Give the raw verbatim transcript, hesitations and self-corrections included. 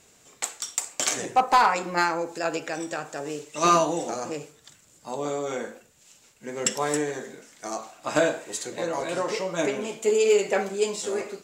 Papà ima o plade cantata ve. Ah, oh. Ah, ouais, ouais. Le bel paese. Ah, ero sono. Penetri d'ambiente e tutto.